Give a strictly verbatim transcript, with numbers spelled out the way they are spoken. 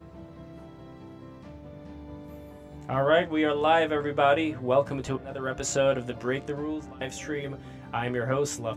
All right, we are live, everybody. Welcome to another episode of the Break the Rules live stream. I'm your host, Love